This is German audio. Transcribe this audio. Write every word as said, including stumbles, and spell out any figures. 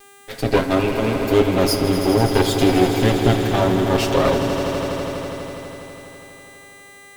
Die Aspekte der Handlung würden das Niveau der Stereotype kaum übersteigen.